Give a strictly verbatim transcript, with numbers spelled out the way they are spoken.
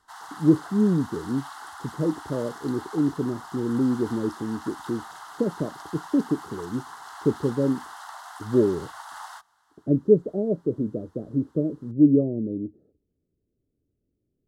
refusing to take part in this international League of Nations, which is set up specifically to prevent war. And just after he does that, he starts rearming